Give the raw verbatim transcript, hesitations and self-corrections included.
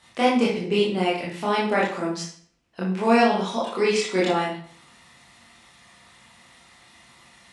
Then dip in beaten egg and fine breadcrumbs and broil on a hot greased gridiron.